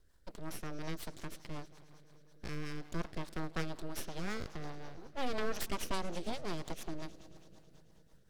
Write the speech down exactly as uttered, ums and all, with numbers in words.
Тому що мене це трошки е, торкає в тому плані, тому що я, е, ну, я не можу сказати, що я релігійна, я точно не